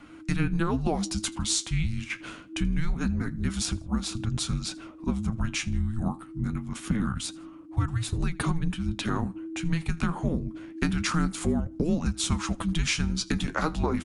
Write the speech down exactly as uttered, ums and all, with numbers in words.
It had now lost its prestige to new and magnificent residences of the rich New York men of affairs, who had recently come into the town to make it their home and to transform all its social conditions and to add life